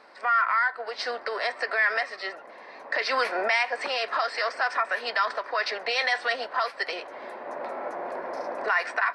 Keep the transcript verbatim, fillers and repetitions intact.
Arguing with you through Instagram messages because you was mad because he ain't posted your stuff, so he don't support you. Then that's when he posted it. Like, stop